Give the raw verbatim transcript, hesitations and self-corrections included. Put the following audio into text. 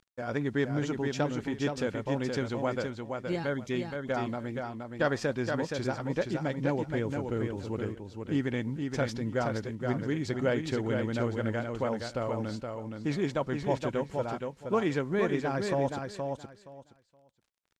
Yeah, I think it'd be a yeah, miserable challenge if he did turn up, only in terms of weather. Yeah. Very deep yeah. down. I mean, Gabby said as much as that. I mean, he'd make no appeal for Poodles, would he? Even in testing ground. He's a grade two winner. We know he's going to get twelve stone. and He's not been plotted up for that. Look, he's a really nice horse.